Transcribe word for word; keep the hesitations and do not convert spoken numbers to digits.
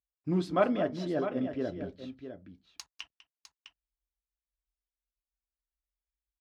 Nus mar mia achiel en piero abich.